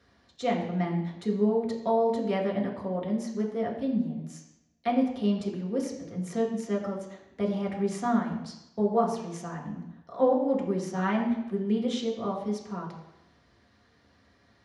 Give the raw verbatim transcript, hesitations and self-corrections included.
Gentlemen, to vote all together in accordance with their opinions. And it came to be whispered in certain circles that he had resigned, or was resigning, or would resign the leadership of his party.